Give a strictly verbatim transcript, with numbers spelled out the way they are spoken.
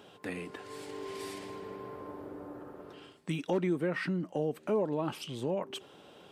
dead. The audio version of Our Last Resort